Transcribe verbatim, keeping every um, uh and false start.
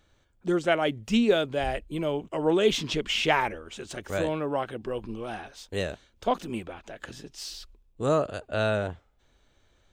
There's that idea that, you know, a relationship shatters. It's like right. throwing a rock at broken glass. Yeah. Talk to me about that, because it's... Well, uh,